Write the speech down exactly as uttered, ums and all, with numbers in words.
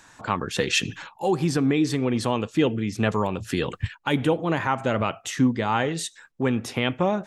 conversation. Oh, he's amazing when he's on the field, but he's never on the field. I don't want to have that about two guys when Tampa